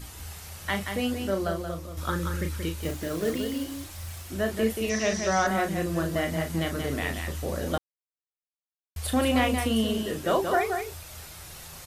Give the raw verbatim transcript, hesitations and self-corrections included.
I think the level of unpredictability that this year has brought has been one that has never been matched before. Like twenty nineteen, go great.